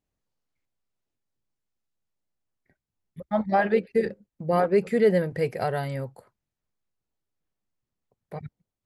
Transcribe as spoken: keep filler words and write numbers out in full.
Ama barbekü, barbeküyle de mi pek aran yok?